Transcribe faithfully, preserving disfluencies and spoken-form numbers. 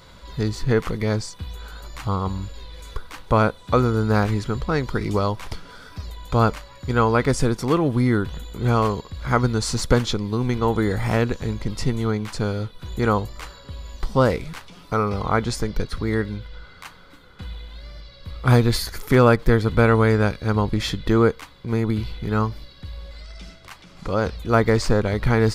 his hip, I guess. Um, but other than that, he's been playing pretty well. But, you know, like I said, it's a little weird, you know, having the suspension looming over your head and continuing to, you know, play. I don't know. I just think that's weird. And I just feel like there's a better way that M L B should do it, maybe, you know. But like I said, I kind of